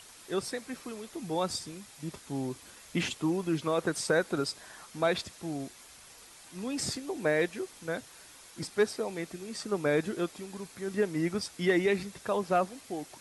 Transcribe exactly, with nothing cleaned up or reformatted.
eu sempre fui muito bom, assim, de, tipo, estudos, notas, etcétera. Mas, tipo, no ensino médio, né? Especialmente no ensino médio, eu tinha um grupinho de amigos e aí a gente causava um pouco.